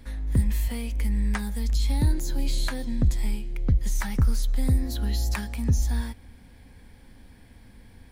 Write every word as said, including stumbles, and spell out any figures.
and fake another chance we shouldn't take. The cycle spins, we're stuck inside.